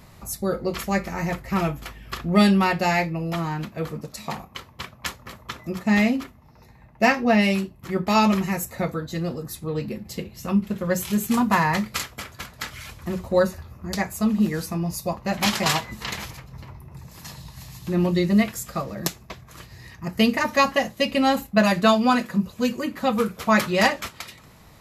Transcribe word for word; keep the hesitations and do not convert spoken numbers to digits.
That's where it looks like I have kind of run my diagonal line over the top. Okay? That way, your bottom has coverage and it looks really good too. So I'm going to put the rest of this in my bag. And of course, I got some here, so I'm going to swap that back out. And then we'll do the next color. I think I've got that thick enough, but I don't want it completely covered quite yet.